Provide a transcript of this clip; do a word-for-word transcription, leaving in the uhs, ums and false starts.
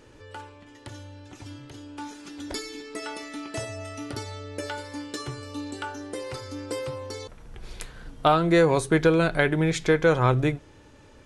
આ અંગે હોસ્પિટલના એડમિનિસ્ટ્રેટર હાર્દિક